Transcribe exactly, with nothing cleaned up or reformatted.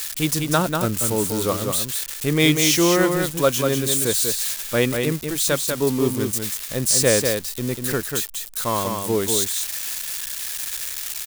He did, he did not, not unfold his arms. arms. He made, he made sure of his bludgeon in his fist by an, by an imperceptible, imperceptible movement, movement and, and said, in a curt, calm, calm voice,